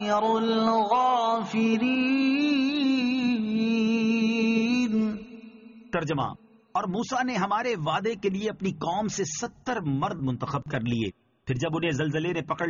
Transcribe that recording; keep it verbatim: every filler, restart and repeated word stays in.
तर्जमा, और मूसा ने हमारे वादे के लिए अपनी कौम से सत्तर मर्द मुंतखब कर लिए। फिर जब उन्हें जलजले ने पकड़